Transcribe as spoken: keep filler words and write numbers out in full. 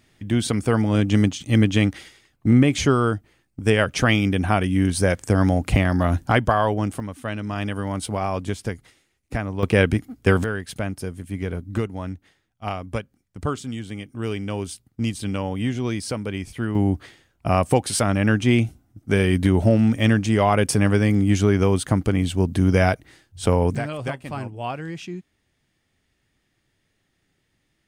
do some thermal image, imaging, make sure they are trained in how to use that thermal camera. I borrow one from a friend of mine every once in a while just to kind of look at it. They're very expensive if you get a good one. Uh, but the person using it really knows, needs to know. Usually somebody through uh, Focus on Energy, they do home energy audits and everything. Usually those companies will do that. So that, that'll that help can find help. Water issues?